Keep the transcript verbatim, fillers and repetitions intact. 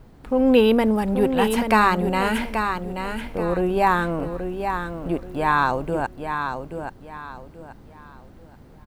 พรุ่งนี้มันวันหยุดราชการนะการนะรู้หรือยังรู้หรือยังหยุดยาวด้วยยาวด้วยยาวด้วย